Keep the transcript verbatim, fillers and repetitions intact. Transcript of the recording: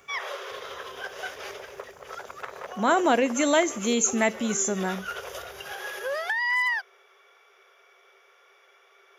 Мама родилась здесь написано.